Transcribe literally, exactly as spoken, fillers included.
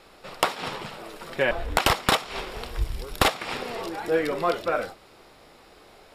Okay. There you go, much better.